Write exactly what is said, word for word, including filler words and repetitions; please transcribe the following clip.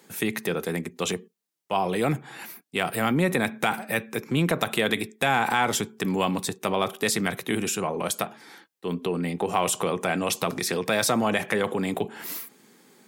fiktiota tietenkin tosi paljon. Ja, ja mä mietin, että et, et minkä takia jotenkin tämä ärsytti mua, mutta sitten tavallaan esimerkit Yhdysvalloista tuntuu niin kuin hauskoilta ja nostalgisilta. Ja samoin ehkä joku niin kuin